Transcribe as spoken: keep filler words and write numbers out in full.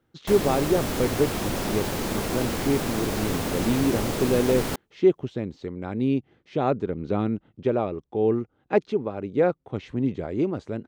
چھِ واریاہ بٔڑۍ بٔڑۍ شخصیت مثلاً شیخ نور الدین ولی رحمتہ اللہ علیہ، شیخ حسین سمنانی، شاد رمضان، جلال کول اتہِ چھِ واریاہ خۄشوٕنہِ جایہِ مثلاً